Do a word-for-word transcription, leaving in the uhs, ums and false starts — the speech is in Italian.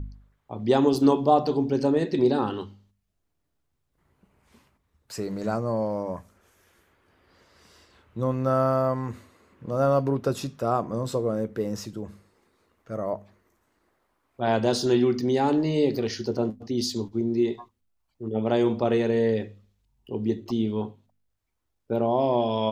Abbiamo snobbato completamente Milano. Sì, Milano non, ehm, non è una brutta città, ma non so cosa ne pensi tu, però Beh, adesso negli ultimi anni è cresciuta tantissimo, quindi non avrei un parere obiettivo, però